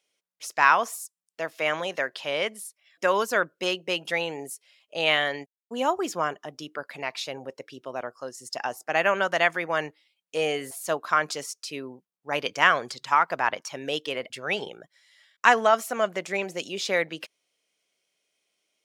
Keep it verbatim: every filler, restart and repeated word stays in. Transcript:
spouse, their family, their kids. Those are big, big dreams. And we always want a deeper connection with the people that are closest to us. But I don't know that everyone is so conscious to write it down, to talk about it, to make it a dream. I love some of the dreams that you shared because